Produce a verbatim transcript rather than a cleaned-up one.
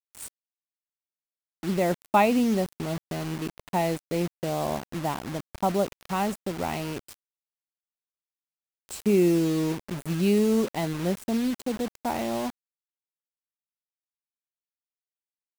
they're fighting this motion because they feel that the public has the right to view and listen to the trial